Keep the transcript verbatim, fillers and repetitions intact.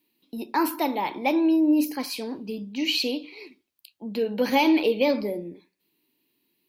Il installa l'administration des duchés de Brême et Verden.